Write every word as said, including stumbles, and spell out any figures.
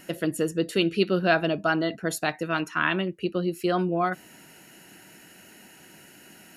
differences between people who have an abundant perspective on time and people who feel more